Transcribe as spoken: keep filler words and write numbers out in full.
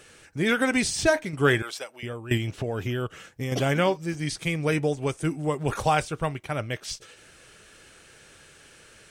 And these are going to be second graders that we are reading for here. And I know th- these came labeled with what, what class they're from. We kind of mixed